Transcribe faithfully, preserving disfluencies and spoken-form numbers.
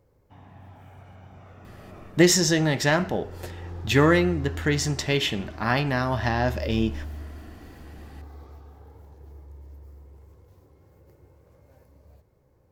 This is an example. During the presentation, I now have a